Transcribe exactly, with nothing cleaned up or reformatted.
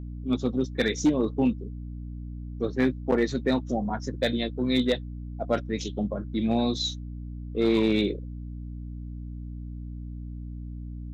nosotros crecimos juntos. Entonces, por eso tengo como más cercanía con ella, aparte de que compartimos eh,